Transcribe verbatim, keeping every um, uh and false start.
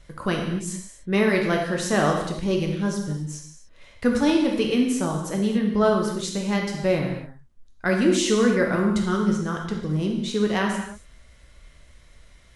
acquaintance, married like herself to pagan husbands, complained of the insults and even blows which they had to bear. "Are you sure your own tongue is not to blame?" she would ask.